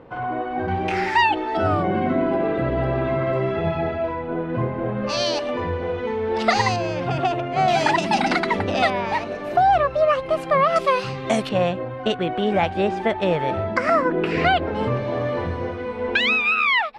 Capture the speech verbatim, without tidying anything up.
It'll be like this forever. Okay, it will be like this forever. Oh, Cartman.